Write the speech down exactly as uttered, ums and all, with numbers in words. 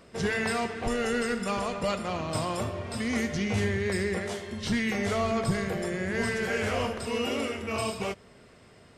मुझे अपना बना लीजिए श्री राधे, मुझे अपना